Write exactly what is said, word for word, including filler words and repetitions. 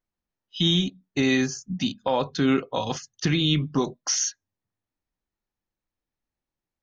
He is the author of three books.